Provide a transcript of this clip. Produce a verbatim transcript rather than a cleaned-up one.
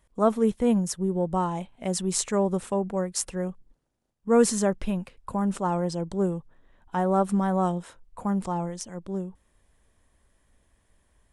Lovely things we will buy as we stroll the faubourgs through. Roses are pink, cornflowers are blue. I love my love, cornflowers are blue.